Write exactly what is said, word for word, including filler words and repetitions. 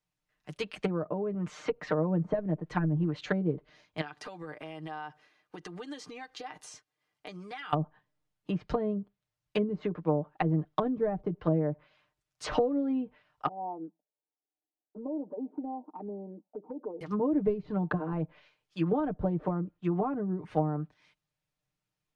I think they were oh and six or oh and seven at the time, and he was traded in October, and uh, with the winless New York Jets. And now he's playing in the Super Bowl as an undrafted player, totally um, motivational. I mean, the takeaway, a motivational guy. You want to play for him. You want to root for him.